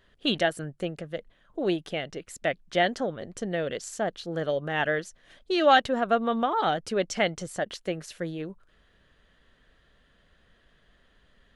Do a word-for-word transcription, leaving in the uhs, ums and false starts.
He doesn't think of it. We can't expect gentlemen to notice such little matters. You ought to have a mamma to attend to such things for you."